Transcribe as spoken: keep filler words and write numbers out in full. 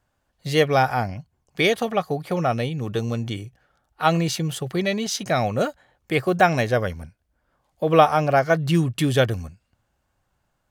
जेब्ला आं बे थफ्लाखौ खेवनानै नुदोंमोन दि आंनिसिम सौफैनायनि सिगाङावनो बेखौ दांनाय जाबायमोन, अब्ला आं रागा दिउ-दिउ जादोंमोन।